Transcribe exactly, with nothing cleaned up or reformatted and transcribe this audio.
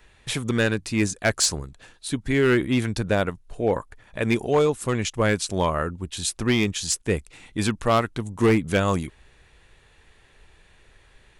The flesh of the manatee is excellent, superior even to that of pork, and the oil furnished by its lard, which is three inches thick, is a product of great value.